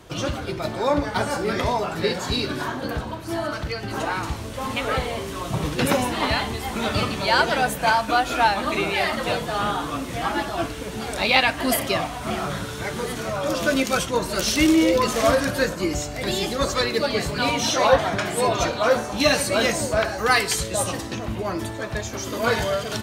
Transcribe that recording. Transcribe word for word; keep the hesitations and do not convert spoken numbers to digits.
И потом осьминог летит. Я просто обожаю креветки. А я ракуски. То, что не пошло в сашими, используется здесь. То есть его сварили вкуснейший супчик. Yes, yes, rice is want. Это еще что-то.